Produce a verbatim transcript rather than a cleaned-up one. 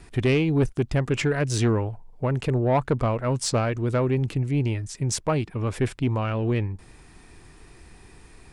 Today, with the temperature at zero, one can walk about outside without inconvenience in spite of a fifty mile wind.